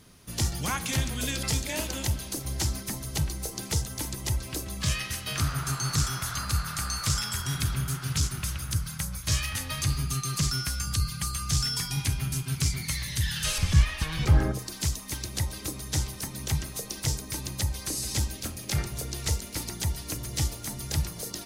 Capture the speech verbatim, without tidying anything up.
Why can't we live together?